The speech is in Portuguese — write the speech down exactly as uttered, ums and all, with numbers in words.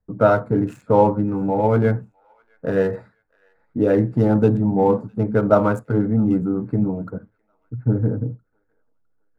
tá aquele chove, não molha. É, e aí quem anda de moto tem que andar mais prevenido do que nunca.